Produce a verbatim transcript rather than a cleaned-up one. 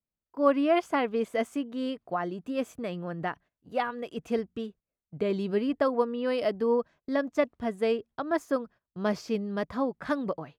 Courier service ꯑꯁꯤꯒꯤ quality ꯑꯁꯤꯅ ꯑꯩꯉꯣꯟꯗ ꯌꯥꯝꯅ ꯏꯊꯤꯜ ꯄꯤ꯫ ꯗꯦꯂꯤꯚꯔꯤ ꯇꯧꯕ ꯃꯤꯑꯣꯏ ꯑꯗꯨ ꯂꯝꯆꯠ ꯐꯖꯩ ꯑꯃꯁꯨꯡ ꯃꯁꯤꯟ ꯃꯊꯧ ꯈꯪꯕ ꯑꯣꯏ꯫